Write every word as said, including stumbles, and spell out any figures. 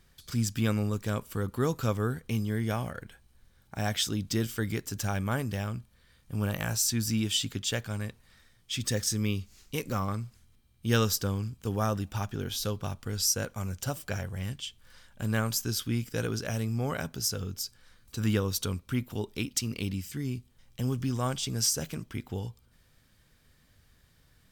Please be on the lookout for a grill cover in your yard. I actually did forget to tie mine down, and when I asked Susie if she could check on it, she texted me, "It gone." Yellowstone, the wildly popular soap opera set on a tough guy ranch, announced this week that it was adding more episodes to the Yellowstone prequel eighteen eighty-three and would be launching a second prequel.